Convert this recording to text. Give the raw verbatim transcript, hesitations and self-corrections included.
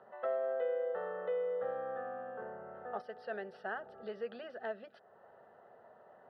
En cette semaine sainte, les églises invitent